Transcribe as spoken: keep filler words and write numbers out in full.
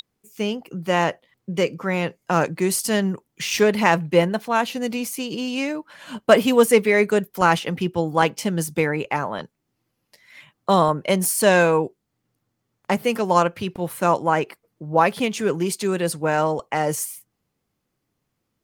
think that that Grant uh, Gustin should have been the Flash in the D C E U, but he was a very good Flash and people liked him as Barry Allen. Um, and so I think a lot of people felt like, why can't you at least do it as well as